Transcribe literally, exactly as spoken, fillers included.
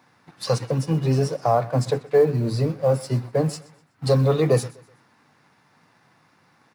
Suspension bridges are constructed using a sequence generally described.